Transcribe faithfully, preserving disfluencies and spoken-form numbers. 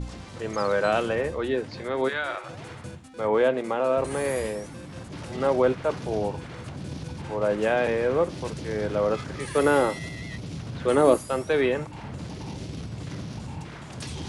Primaveral, eh. Oye, sí me voy a me voy a animar a darme una vuelta por por allá, Edward, porque la verdad es que sí suena suena bastante bien.